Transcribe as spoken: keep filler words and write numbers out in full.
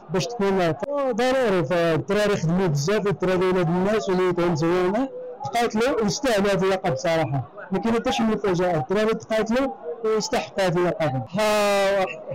باش تكون ضروري. فالدراري خدموا بزاف والدراري ولاد الناس ونيتهم زوينه، تقاتلوا ويستاهلوا هذه اللقب صراحه، ما كاين حتى شي مفاجاه، الدراري تقاتلوا ويستحقوا هذه اللقب.